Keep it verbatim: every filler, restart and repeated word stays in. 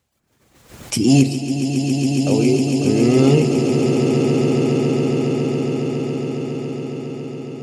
تقيل أوي.